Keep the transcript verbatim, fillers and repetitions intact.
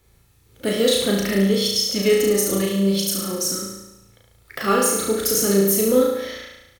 Bei Hirsch brennt kein Licht, die Wirtin ist ohnehin nicht zu Hause. Karl sieht hoch zu seinem Zimmer,